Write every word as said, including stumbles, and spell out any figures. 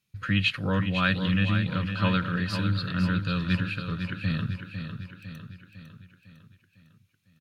preached worldwide unity of colored races under the leadership of Japan.